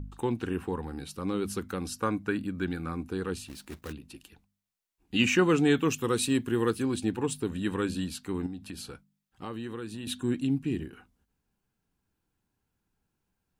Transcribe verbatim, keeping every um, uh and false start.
контрреформами становится константой и доминантой российской политики. Еще важнее то, что Россия превратилась не просто в евразийского метиса, а в Евразийскую империю.